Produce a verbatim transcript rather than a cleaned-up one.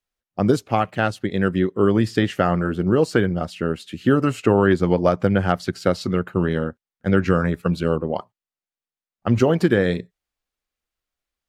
On this podcast, we interview early-stage founders and real estate investors to hear their stories of what led them to have success in their career and their journey from zero to one. I'm joined today